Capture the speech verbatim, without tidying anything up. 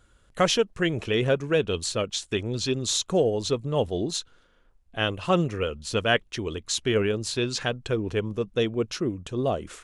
Cushat Prinkly had read of such things in scores of novels, and hundreds of actual experiences had told him that they were true to life.